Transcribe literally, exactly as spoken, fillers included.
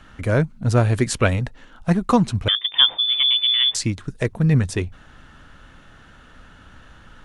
ago, as I have explained, I could contemplate proceed with equanimity.